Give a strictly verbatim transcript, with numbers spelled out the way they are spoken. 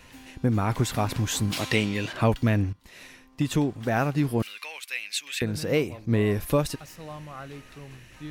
med Markus Rasmussen og Daniel Hauptmann. De to værter, de rundede gårsdagens udsendelse af med første